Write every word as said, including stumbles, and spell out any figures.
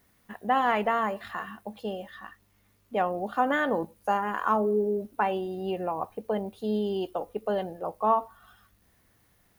ได้ได้ค่ะโอเคค่ะเดี๋ยวคราวหน้าหนูจะเอาไปยืนรอพี่เปิ้ลที่โต๊ะพี่เปิ้ลแล้วก็